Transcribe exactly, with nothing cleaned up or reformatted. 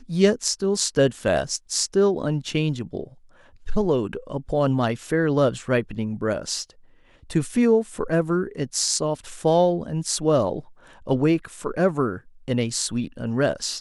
yet still steadfast, still unchangeable, pillowed upon my fair love's ripening breast, to feel forever its soft fall and swell, awake forever in a sweet unrest.